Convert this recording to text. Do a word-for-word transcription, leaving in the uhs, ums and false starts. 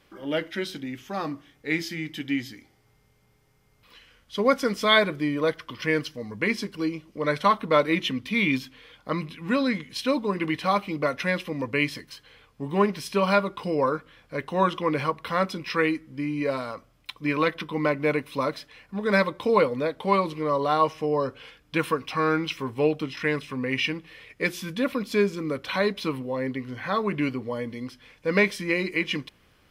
electricity from A C to D C. So what's inside of the electrical transformer? Basically, when I talk about H M Ts, I'm really still going to be talking about transformer basics. We're going to still have a core. That core is going to help concentrate the uh, the electrical magnetic flux, and we're going to have a coil, and that coil is going to allow for different turns for voltage transformation. It's the differences in the types of windings and how we do the windings that makes the H M T